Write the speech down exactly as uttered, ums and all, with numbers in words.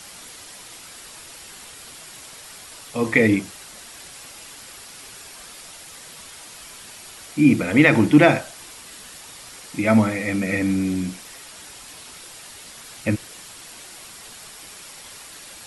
Ok. Y para mí la cultura, digamos, en, en- en-